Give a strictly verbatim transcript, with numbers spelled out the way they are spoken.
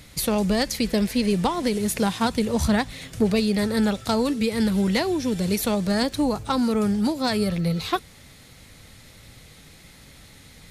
صعوبات في تنفيذ بعض الإصلاحات الأخرى، مبينا أن القول بأنه لا وجود لصعوبات هو أمر مغاير للحق.